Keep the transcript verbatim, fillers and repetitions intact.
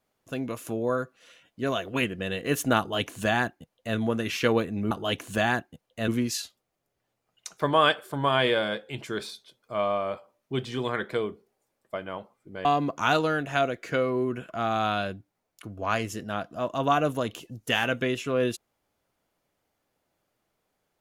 thing before, you're like, wait a minute, it's not like that. And when they show it in not like that and movies. For my for my uh, interest, uh, what did you learn how to code? If I know, if you may. Um, I learned how to code. Uh, why is it not a, a lot of like database related?